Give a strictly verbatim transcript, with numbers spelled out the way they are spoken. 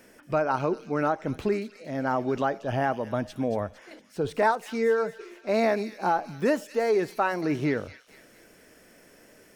but I hope we're not complete, and I would like to have a bunch more. So Scout's here, and uh, this day is finally here.